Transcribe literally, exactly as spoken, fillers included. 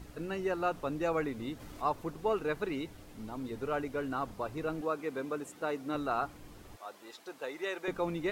ಚೆನ್ನೈಯಲ್ಲಾದ ಪಂದ್ಯಾವಳಿಲಿ ಆ football referee ನಮ್ ಎದುರಾಳಿಗಳನ್ನ ಬಹಿರಂಗವಾಗಿ ಬೆಂಬಲಿಸ್ತಾ ಇದ್ನಲ್ಲ, ಅದೆಷ್ಟು ಧೈರ್ಯ ಇರ್ಬೇಕು ಅವನಿಗೆ.